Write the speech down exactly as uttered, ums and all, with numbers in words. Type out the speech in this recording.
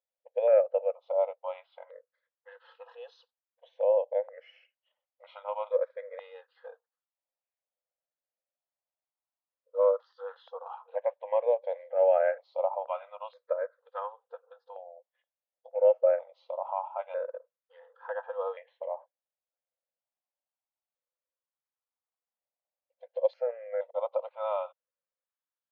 كده يعتبر سعر كويس يعني، مش رخيص بس اه فاهم، مش مش اللي هو برضه ألفين جنيه يعني، فاهم. اه ارزاق الصراحة، أنا أكلته مرة كان روعة يعني الصراحة، وبعدين الرز بتاعت بتاعه تتبيلته خرافة يعني الصراحة، حاجة يعني حاجة حلوة أوي الصراحة. أنت أصلا جربت قبل كده